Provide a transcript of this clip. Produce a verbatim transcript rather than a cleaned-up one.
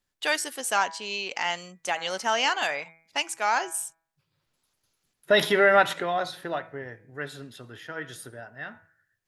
Joseph Versace and Daniel Italiano. Thanks, guys. Thank you very much, guys. I feel like we're residents of the show just about now.